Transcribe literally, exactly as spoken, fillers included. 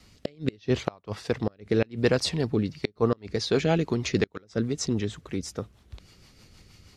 È invece errato affermare che la liberazione politica, economica e sociale coincide con la salvezza in Gesù Cristo.